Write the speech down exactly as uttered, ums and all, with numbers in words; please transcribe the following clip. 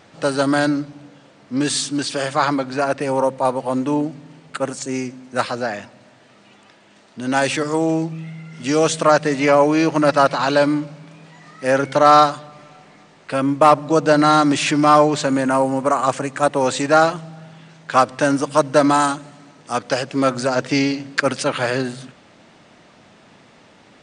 تزمن مس مسفحفح مجزات أوروبا بقندو كرسي زحزاين نناشعو جيوستراتيجياوي هناتات عالم إرترا كم باب قدنا مشماو سميناو مبرع أفريقيا توسيدا كابتن قدما أب تحت مجزاتي كرسي خحز